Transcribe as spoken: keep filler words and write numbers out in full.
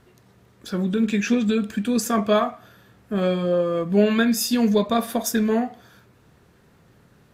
Ça vous donne quelque chose de plutôt sympa. Euh, bon, même si on voit pas forcément